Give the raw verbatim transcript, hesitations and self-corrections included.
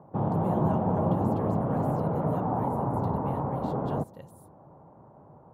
to bail out protesters arrested in the uprisings to demand racial justice.